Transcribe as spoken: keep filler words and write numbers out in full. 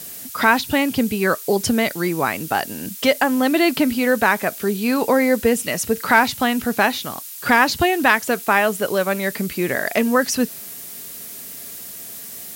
CrashPlan can be your ultimate rewind button. Get unlimited computer backup for you or your business with CrashPlan Professional. CrashPlan backs up files that live on your computer and works with